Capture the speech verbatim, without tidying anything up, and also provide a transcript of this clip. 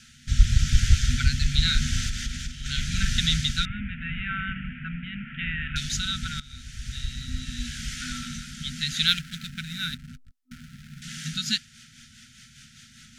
Para terminar, algunas que me invitaban me pedían también que la usara para, eh, para intencionar los puntos cardinales. Entonces,